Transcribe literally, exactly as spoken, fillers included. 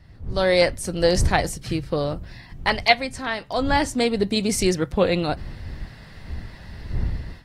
laureates and those types of people. And every time, unless maybe the B B C is reporting on